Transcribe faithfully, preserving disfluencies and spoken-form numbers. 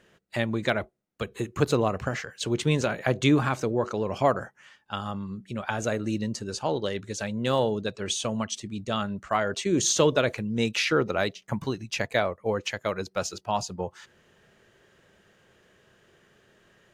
and we got to, but it puts a lot of pressure. So which means I, I do have to work a little harder, um, you know, as I lead into this holiday, because I know that there's so much to be done prior to, so that I can make sure that I completely check out or check out as best as possible.